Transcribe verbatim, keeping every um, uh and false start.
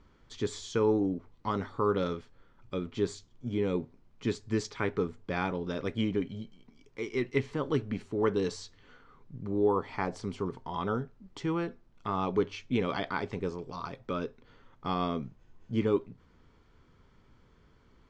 It's just so unheard of, of just, you know, just this type of battle that, like, you know, it, it felt like before this war had some sort of honor to it, uh, which, you know, I, I think is a lie, but, um, you know,